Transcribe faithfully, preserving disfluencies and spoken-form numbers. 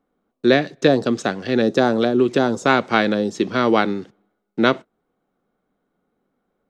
และแจ้งคำสั่งให้นายจ้างและลูกจ้างทราบภายในสิบห้าวันนับ